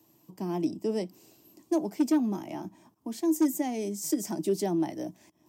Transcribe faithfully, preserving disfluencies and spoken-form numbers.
咖喱，对不对？那我可以这样买啊，我上次在市场就这样买的。